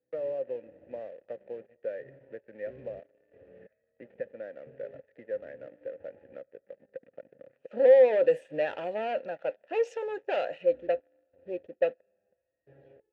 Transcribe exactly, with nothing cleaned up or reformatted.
はどん、まあ、学校自体別にあんま行きたくないなみたいな、好きじゃないなみたいな感じになってたみたいな感じなんですか？そうですね。あわなんか最初のうちは平気だ平気だ